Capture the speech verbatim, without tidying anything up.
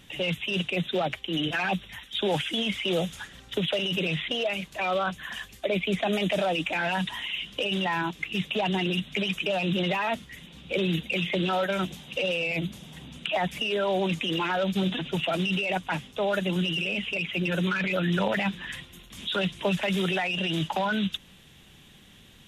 decir que su actividad, su oficio, su feligresía estaba precisamente radicada en la cristiana, cristianidad. El, el señor eh, que ha sido ultimado junto a su familia era pastor de una iglesia, el señor Marlon Lora, su esposa Yurlay Rincón,